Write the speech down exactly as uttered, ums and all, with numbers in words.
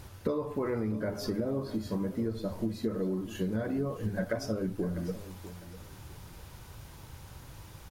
Todos fueron encarcelados y sometidos a juicio revolucionario en la Casa del Pueblo.